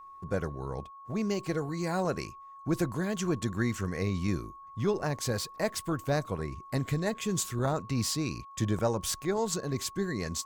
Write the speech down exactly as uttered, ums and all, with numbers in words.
a better world, we make it a reality. With a graduate degree from A U, you'll access expert faculty and connections throughout D C to develop skills and experience